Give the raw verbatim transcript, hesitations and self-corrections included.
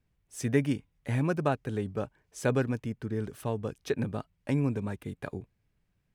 ꯁꯤꯗꯒꯤ ꯑꯍꯃꯦꯗꯕꯥꯗꯇ ꯂꯩꯕ ꯁꯕꯔꯃꯇꯤ ꯇꯨꯔꯦꯜ ꯐꯥꯎꯕ ꯆꯠꯅꯕ ꯑꯩꯉꯣꯟꯗ ꯃꯥꯏꯀꯩ ꯇꯥꯛꯎ꯫